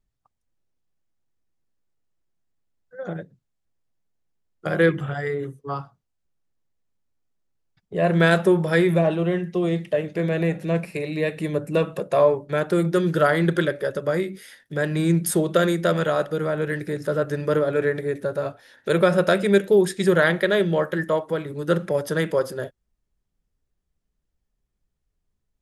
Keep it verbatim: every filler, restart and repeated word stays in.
अ- अरे भाई वाह। यार मैं तो भाई वैलोरेंट तो एक टाइम पे मैंने इतना खेल लिया कि मतलब बताओ, मैं तो एकदम ग्राइंड पे लग गया था भाई। मैं नींद सोता नहीं था, मैं रात भर वैलोरेंट खेलता था, दिन भर वैलोरेंट खेलता था। मेरे को ऐसा था कि मेरे को उसकी जो रैंक है ना, इमॉर्टल टॉप वाली, उधर पहुंचना ही पहुंचना है।